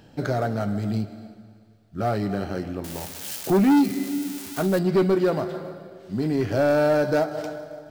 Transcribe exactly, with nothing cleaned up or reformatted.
karangan mini la ilaha illallah kuli anna nyige maryama mini hada